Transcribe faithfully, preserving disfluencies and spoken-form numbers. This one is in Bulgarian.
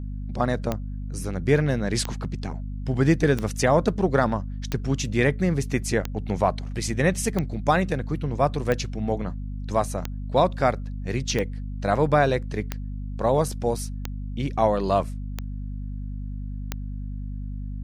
компанията за набиране на рисков капитал. Победителят в цялата програма ще получи директна инвестиция от Novator. Присъединете се към компаниите, на които Novator вече помогна. Това са CloudCard, Recheck, Travel by Electric, ProLaspos и Our Love.